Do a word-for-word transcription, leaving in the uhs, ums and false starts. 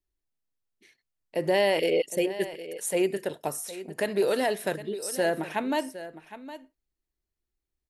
ده سيدة سيدة القصر، وكان بيقولها الفردوس محمد.